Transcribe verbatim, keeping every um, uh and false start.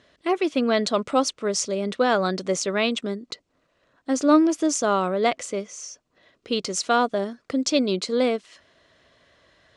Everything went on prosperously and well under this arrangement, as long as the Tsar Alexis, Peter's father, continued to live.